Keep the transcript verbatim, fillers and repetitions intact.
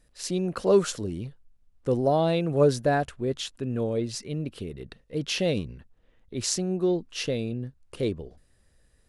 Seen closely, the line was that which the noise indicated, a chain, a single chain cable.